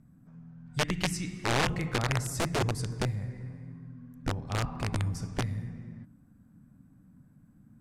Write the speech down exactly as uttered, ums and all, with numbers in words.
यदि किसी और के कार्य सिद्ध हो सकते हैं तो आपके भी हो सकते हैं।